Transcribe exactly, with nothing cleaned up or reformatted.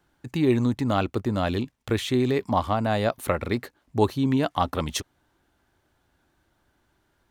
ആയിരത്തി എഴുന്നൂറ്റി നാല്പത്തിനാലിൽ പ്രഷ്യയിലെ മഹാനായ ഫ്രെഡറിക് ബൊഹീമിയ ആക്രമിച്ചു.